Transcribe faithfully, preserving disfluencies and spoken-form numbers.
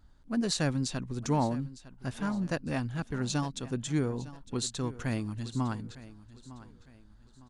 When the servants had withdrawn, I found that the unhappy result of the duel was still preying on his mind.